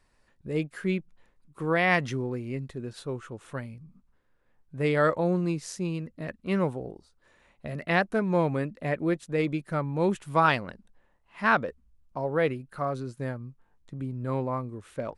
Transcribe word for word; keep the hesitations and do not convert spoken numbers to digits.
They creep gradually into the social frame. They are only seen at intervals, and at the moment at which they become most violent, habit already causes them to be no longer felt.